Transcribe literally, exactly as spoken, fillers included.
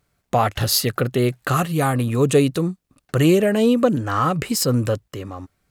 पाठस्य कृते कार्याणि योजयितुं प्रेरणैव नाभिसन्धत्ते मम।